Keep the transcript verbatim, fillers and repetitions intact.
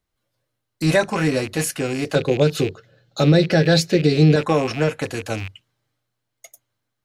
Irakurri daitezke horietako batzuk hamaika gaztek egindako hausnarketetan.